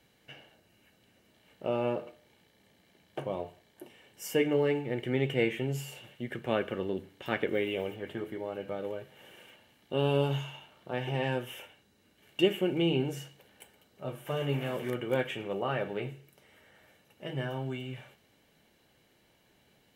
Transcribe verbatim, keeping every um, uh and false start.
Uh, well, signaling and communications. You could probably put a little pocket radio in here too if you wanted, by the way. Uh, I have different means of finding out your direction reliably. And now we